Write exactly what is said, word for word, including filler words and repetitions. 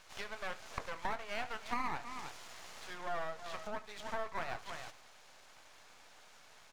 giving their, their money and their time to uh, support these programs.